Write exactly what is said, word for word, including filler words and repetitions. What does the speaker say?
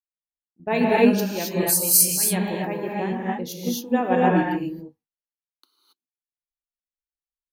Bai Donostiako zein Zumaiako kaietan eskultura bana ditu.